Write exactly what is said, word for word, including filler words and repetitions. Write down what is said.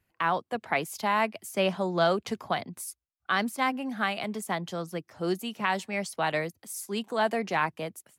out the price tag, say hello to Quince. I'm snagging high-end essentials like cozy cashmere sweaters, sleek leather jackets,